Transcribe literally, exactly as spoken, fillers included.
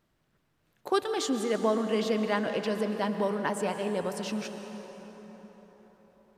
کدومشون زیر بارون رژه میرن و اجازه میدن بارون از یقه لباسشون